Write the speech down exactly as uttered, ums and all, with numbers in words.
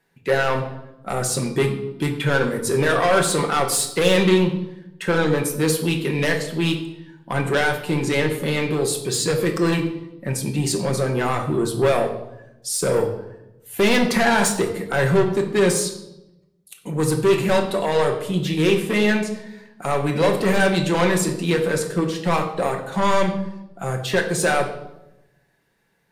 down uh, some big, big tournaments. And there are some outstanding tournaments this week and next week on DraftKings and FanDuel specifically, and some decent ones on Yahoo as well. So fantastic. I hope that this was a big help to all our P G A fans. Uh, we'd love to have you join us at D F S coach talk dot com. Uh, check us out